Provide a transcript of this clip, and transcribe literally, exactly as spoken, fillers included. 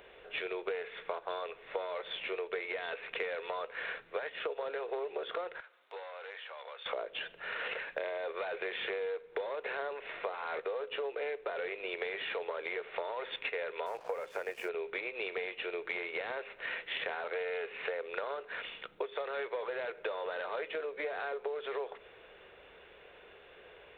جنوب اصفهان، فارس، جنوب یزد، کرمان و شمال هرمزگان بارش آغاز خواهد شد. وزش باد هم فردا جمعه برای نیمه شمالی فارس، کرمان، خراسان جنوبی، نیمه جنوبی یزد، شرق سمنان، استان‌های واقع در دامنه‌های جنوبی البرز رخ